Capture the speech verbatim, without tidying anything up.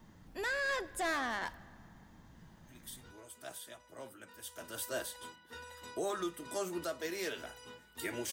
Να τα... Πλήξει μπροστά σε απρόβλεπτες καταστάσεις όλου του κόσμου τα περίεργα και μου